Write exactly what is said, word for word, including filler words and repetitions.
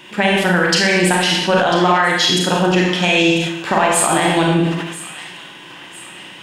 praying for her return. He's actually put a large, he's put a one hundred K price on anyone who